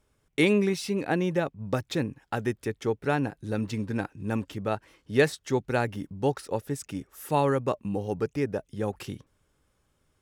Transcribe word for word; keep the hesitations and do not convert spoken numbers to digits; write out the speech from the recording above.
ꯏꯪ ꯂꯤꯁꯤꯡ ꯑꯅꯤꯗ ꯕꯆꯆꯟ ꯑꯗꯤꯇ꯭ꯌ ꯆꯣꯄ꯭ꯔꯥꯅ ꯂꯝꯖꯤꯡꯗꯨꯅ ꯅꯝꯈꯤꯕ ꯌꯁ ꯆꯣꯄ꯭ꯔꯥꯒꯤ ꯕꯣꯛꯁ ꯑꯣꯐꯤꯁꯀꯤ ꯐꯥꯎꯔꯕ ꯃꯣꯍꯕꯕꯇꯦꯗ ꯌꯥꯎꯈꯤ꯫